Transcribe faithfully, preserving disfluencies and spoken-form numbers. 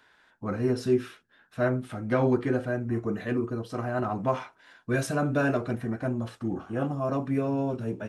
ولا هي صيف، فاهم؟ فالجو كده فاهم بيكون حلو كده بصراحه يعني على البحر. ويا سلام بقى لو كان في مكان مفتوح، يا نهار ابيض هيبقى